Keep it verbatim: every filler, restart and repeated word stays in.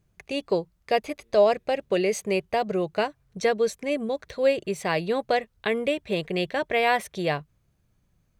व्यक्ति को कथित तौर पर पुलिस ने तब रोका जब उसने मुक्त हुए ईसाइयों पर अंडे फेंकने का प्रयास किया।